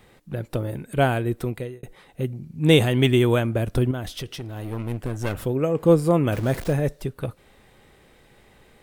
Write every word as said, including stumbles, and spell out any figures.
nem tudom én, ráállítunk egy, egy néhány millió embert, hogy más se csináljon, mint ezzel foglalkozzon, mert megtehetjük.